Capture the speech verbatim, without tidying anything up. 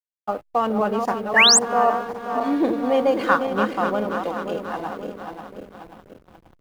ตอนบริษัทจ้างก็ไม่ได้ถามนะคะว่าหนูจบเอกอะไร